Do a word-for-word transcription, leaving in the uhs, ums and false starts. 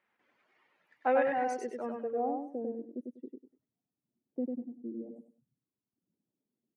Our house is on the wall, so it's definitely yes.